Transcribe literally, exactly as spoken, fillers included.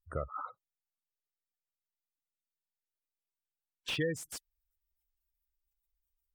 горах. Часть